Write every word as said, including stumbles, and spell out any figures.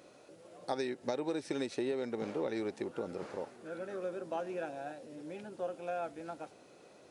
அதை மறுபரிசீலனை செய்ய வேண்டும் என்று வலியுறுத்தி விட்டு வந்திருக்கிறோம். பாதிக்கிறாங்க, மீண்டும் திறக்கல அப்படின்னா